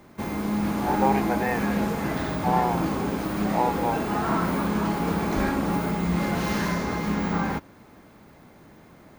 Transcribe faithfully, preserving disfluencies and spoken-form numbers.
دوري المدارس. اه اه والله.